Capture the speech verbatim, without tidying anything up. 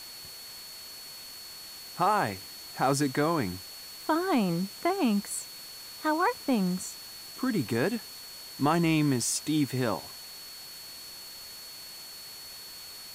Hi, how's it going? Fine, thanks. How are things? Pretty good. My name is Steve Hill.